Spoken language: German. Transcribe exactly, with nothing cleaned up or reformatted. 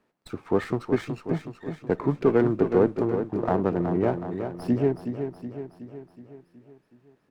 zur Forschungsgeschichte, der kulturellen Bedeutung und anderen mehr, sicher, sicher, sicher, sicher, sicher.